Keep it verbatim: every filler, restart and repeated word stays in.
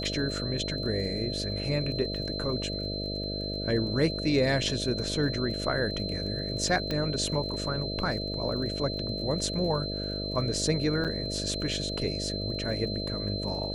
mixture for Mister Graves and handed it to the coachman. I raked the ashes of the surgery fire together and sat down to smoke a final pipe while I reflected once more on the singular and suspicious case in which I had become involved.